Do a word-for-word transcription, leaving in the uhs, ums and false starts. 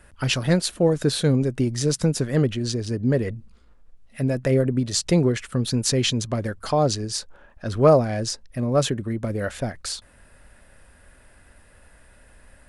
I shall henceforth assume that the existence of images is admitted, and that they are to be distinguished from sensations by their causes, as well as, in a lesser degree, by their effects.